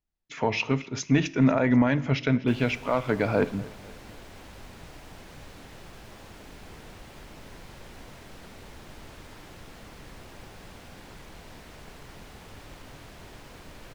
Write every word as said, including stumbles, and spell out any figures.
Die Vorschrift ist nicht in allgemeinverständlicher Sprache gehalten.